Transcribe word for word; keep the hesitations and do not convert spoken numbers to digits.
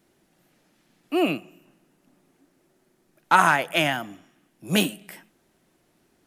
Mm. I am meek.